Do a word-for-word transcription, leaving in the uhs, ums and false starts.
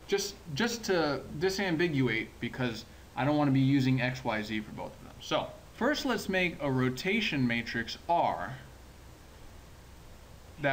just just to disambiguate, because I don't want to be using X, Y, Z for both of them. So first let's make a rotation matrix R